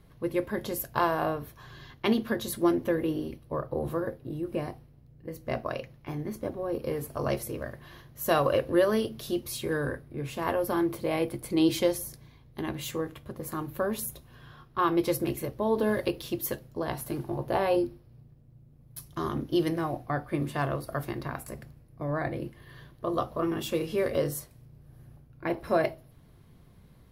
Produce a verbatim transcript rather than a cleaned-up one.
with your purchase of any purchase one thirty or over, you get this bad boy, and this bad boy is a lifesaver. So it really keeps your your shadows on. Today I did Tenacious, and I was sure to put this on first. Um, it just makes it bolder. It keeps it lasting all day, um, even though our cream shadows are fantastic already. But look, what I'm going to show you here is I put